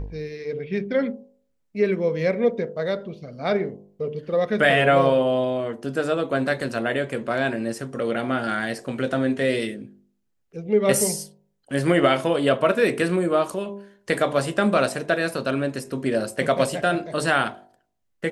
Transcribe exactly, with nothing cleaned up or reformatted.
se registran y el gobierno te paga tu salario, pero tú trabajas para el gobierno. Pero tú te has dado cuenta que el salario que pagan en ese programa es completamente, Es muy bajo. es, es muy bajo y aparte de que es muy bajo, te capacitan para hacer tareas totalmente estúpidas. Te capacitan, o sea...